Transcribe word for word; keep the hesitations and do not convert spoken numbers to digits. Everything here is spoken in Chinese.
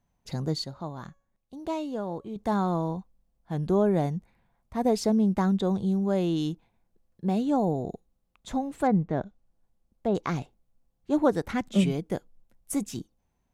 城的时候啊，应该有遇到很多人，他的生命当中因为没有充分的被爱，又或者他觉得自己